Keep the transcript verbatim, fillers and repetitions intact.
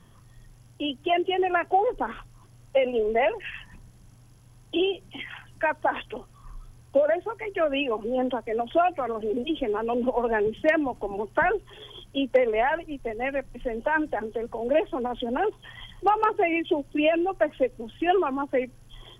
¿Y quién tiene la culpa? El INDER y Catastro. Por eso que yo digo, mientras que nosotros los indígenas no nos organicemos como tal y pelear y tener representantes ante el Congreso Nacional, vamos a seguir sufriendo persecución, vamos a seguir